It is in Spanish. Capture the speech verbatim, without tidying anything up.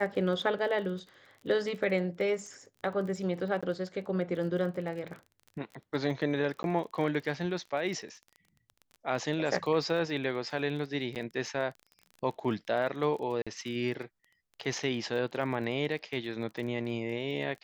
que no salga a la luz los diferentes acontecimientos atroces que cometieron durante la guerra. Pues en general, como, como lo que hacen los países, hacen las Exacto. cosas y luego salen los dirigentes a ocultarlo o decir que se hizo de otra manera, que ellos no tenían ni idea,